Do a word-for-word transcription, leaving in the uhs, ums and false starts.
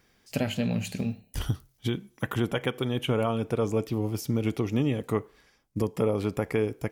strašné monštrum. Že akože takéto niečo reálne teraz letí vo vesmíre, že to už není ako doteraz, že také, tak